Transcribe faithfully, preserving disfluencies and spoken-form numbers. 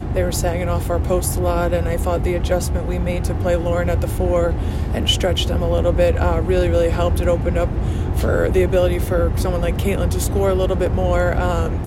They were sagging off our post a lot, and I thought the adjustment we made to play Lauren at the four and stretch them a little bit uh, really, really helped. It opened up for the ability for someone like Caitlin to score a little bit more. Um,